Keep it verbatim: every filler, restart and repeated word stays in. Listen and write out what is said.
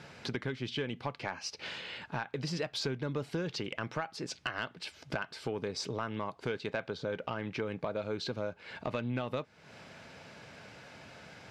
to the Coach's Journey podcast. Uh, this is episode number thirty, and perhaps it's apt that for this landmark thirtieth episode, I'm joined by the host of a of another